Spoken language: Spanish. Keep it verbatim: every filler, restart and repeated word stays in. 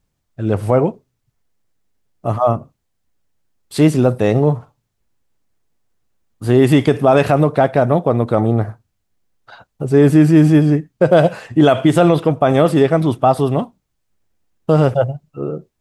¿El de fuego? Ajá. Sí, sí la tengo. Sí, sí, que va dejando caca, ¿no? Cuando camina. Sí, sí, sí, sí, sí. Y la pisan los compañeros y dejan sus pasos, ¿no?